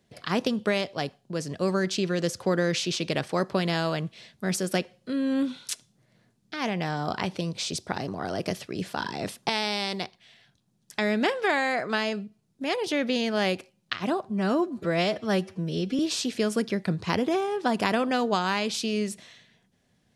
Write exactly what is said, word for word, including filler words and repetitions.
I think Britt like was an overachiever this quarter. She should get a four point oh. And Marissa's like, mm, I don't know. I think she's probably more like a three five. And I remember my manager being like, I don't know, Britt, like maybe she feels like you're competitive. Like, I don't know why she's